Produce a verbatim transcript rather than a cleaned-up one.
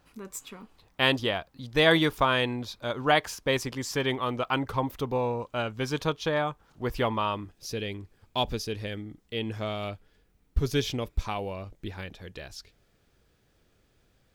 That's true. And yeah, there you find uh, Rex basically sitting on the uncomfortable uh, visitor chair with your mom sitting opposite him in her position of power behind her desk.